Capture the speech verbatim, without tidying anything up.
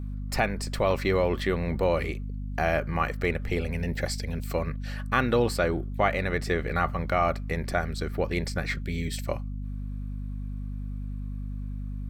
ten to twelve year old young boy uh, might have been appealing and interesting and fun, and also quite innovative and avant-garde in terms of what the internet should be used for.